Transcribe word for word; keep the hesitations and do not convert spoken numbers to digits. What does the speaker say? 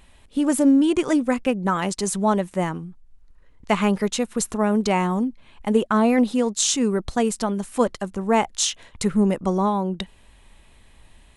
He was immediately recognized as one of them. The handkerchief was thrown down, and the iron-heeled shoe replaced on the foot of the wretch to whom it belonged.